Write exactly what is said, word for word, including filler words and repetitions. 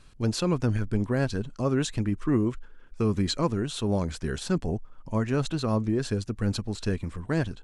When some of them have been granted, others can be proved, though these others, so long as they are simple, are just as obvious as the principles taken for granted.